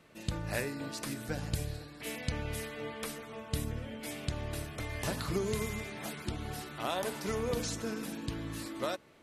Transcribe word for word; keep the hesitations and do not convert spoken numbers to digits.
Hij is die weg. Ik gloei aan het troosten.